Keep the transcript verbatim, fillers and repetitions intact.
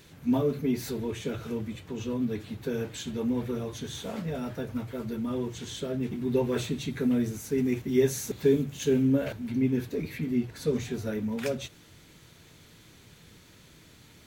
w małych miejscowościach robić porządek i te przydomowe oczyszczania, a tak naprawdę małe oczyszczanie i budowa sieci kanalizacyjnych jest tym, czym gminy w tej chwili chcą się zajmować.